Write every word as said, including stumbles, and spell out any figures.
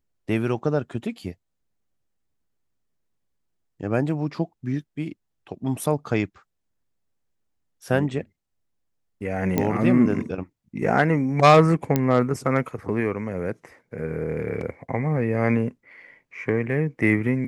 Devir o kadar kötü ki. Ya bence bu çok büyük bir toplumsal kayıp. Sence? Yani Doğru değil mi an, dediklerim? yani bazı konularda sana katılıyorum, evet. Ee, ama yani şöyle devrin